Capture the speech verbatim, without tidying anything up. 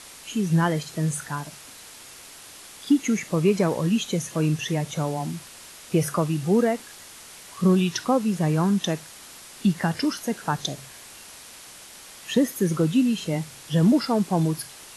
musi znaleźć ten skarb. Kiciuś powiedział o liście swoim przyjaciołom, pieskowi Burek, króliczkowi Zajączek i kaczuszce Kwaczek. Wszyscy zgodzili się, że muszą pomóc